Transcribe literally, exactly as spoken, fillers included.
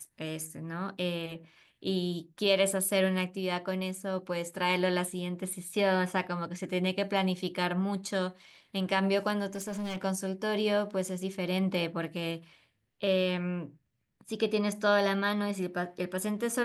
Este, ¿no? Eh, y quieres hacer una actividad con eso, pues tráelo a la siguiente sesión, o sea, como que se tiene que planificar mucho. En cambio, cuando tú estás en el consultorio, pues es diferente, porque em, sí que tienes todo a la mano y si el, pa- el paciente solo